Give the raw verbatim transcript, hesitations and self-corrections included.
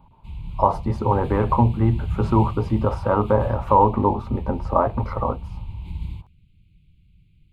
Als dies ohne Wirkung blieb, versuchte sie dasselbe erfolglos mit dem zweiten Kreuz.